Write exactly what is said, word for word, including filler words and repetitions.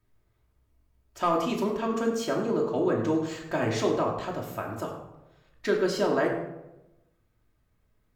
草剃从汤川强硬的口吻中感受到他的烦躁，这个向来